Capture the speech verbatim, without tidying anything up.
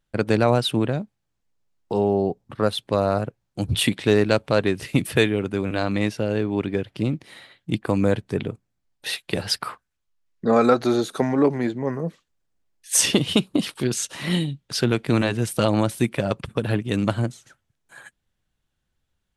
de la basura o raspar un chicle de la pared inferior de una mesa de Burger King y comértelo. Ush, qué asco. No, las dos es como lo mismo, ¿no? Sí, pues solo que una vez estaba masticada por alguien más.